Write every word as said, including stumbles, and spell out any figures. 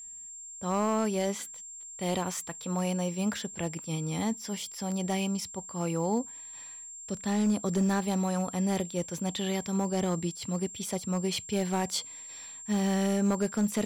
To jest teraz takie moje największe pragnienie, coś, co nie daje mi spokoju, totalnie odnawia moją energię, to znaczy, że ja to mogę robić, mogę pisać, mogę śpiewać, yy, mogę koncertować,